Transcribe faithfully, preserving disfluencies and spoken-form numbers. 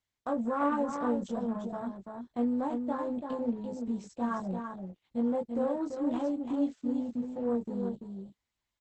Arise, O Jehovah, and let thine enemies be scattered, and let those who hate thee flee before thee.